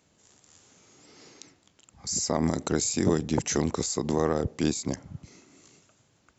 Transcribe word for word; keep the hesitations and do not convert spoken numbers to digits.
самая красивая девчонка со двора песня